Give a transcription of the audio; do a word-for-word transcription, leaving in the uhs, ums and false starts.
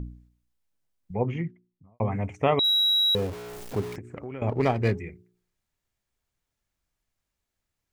بابجي. اه انا عرفتها. كنت في اولى اولى اعدادي يعني.